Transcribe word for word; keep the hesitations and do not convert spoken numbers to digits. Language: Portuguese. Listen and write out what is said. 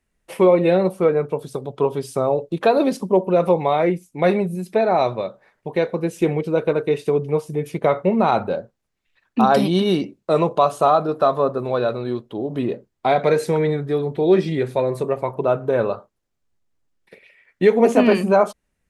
Fui olhando, fui olhando profissão por profissão, e cada vez que eu procurava mais, mais me desesperava, porque acontecia muito daquela questão de não se identificar com nada. Entendo. Aí, ano passado, eu tava dando uma olhada no YouTube, aí apareceu uma menina de odontologia falando sobre a faculdade dela. E eu comecei a Hum, pesquisar,